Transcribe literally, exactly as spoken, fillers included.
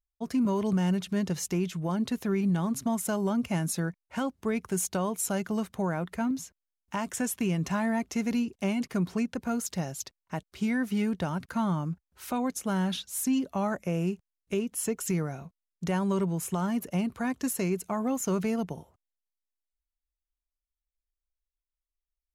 multimodal management of stage one to three non-small cell lung cancer help break the stalled cycle of poor outcomes? Access the entire activity and complete the post-test at peerview.com forward slash CRA eight sixty. Downloadable slides and practice aids are also available.